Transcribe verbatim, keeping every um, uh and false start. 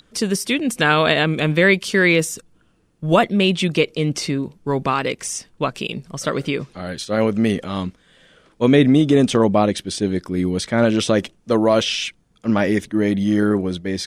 To the students now, I'm, I'm very curious, what made you get into robotics, Joaquin? I'll start with you. All right, starting with me. Um, what made me get into robotics specifically was kind of just like the rush in my eighth grade year was basically